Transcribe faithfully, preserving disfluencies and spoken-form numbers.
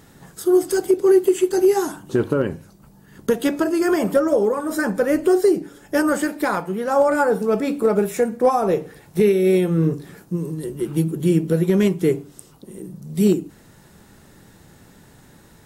sono stati i politici italiani. Certamente. Perché praticamente loro hanno sempre detto sì e hanno cercato di lavorare sulla piccola percentuale di, di, di praticamente di